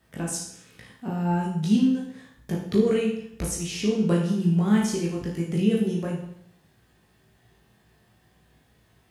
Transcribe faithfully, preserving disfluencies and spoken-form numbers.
как раз э, гимн, который посвящен богине матери, вот этой древней богине.